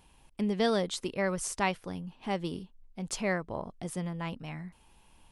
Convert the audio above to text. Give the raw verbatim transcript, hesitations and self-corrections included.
In the village, the air was stifling, heavy, and terrible as in a nightmare.